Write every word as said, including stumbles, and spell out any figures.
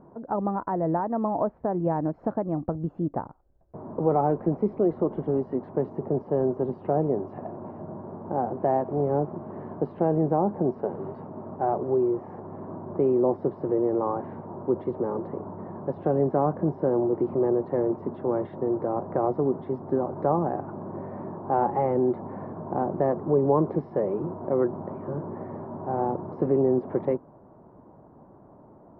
ang mga alala ng mga Australiano sa kanyang pagbisita. What I have consistently sought to do is express the concerns that Australians have. Uh, that, you know, Australians are concerned uh, with the loss of civilian life, which is mounting. Australians are concerned with the humanitarian situation in Gaza, which is dire. Uh, and uh, that we want to see a, you know, uh, civilians protected.